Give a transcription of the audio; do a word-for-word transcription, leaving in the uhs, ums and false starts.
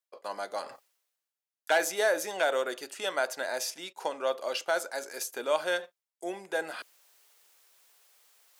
نامگان. قضیه از این قراره که توی متن اصلی کنراد آشپز از اصطلاح اومدن